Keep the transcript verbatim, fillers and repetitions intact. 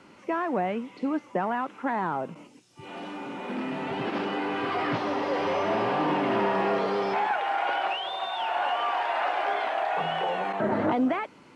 Skyway to a sellout crowd. And that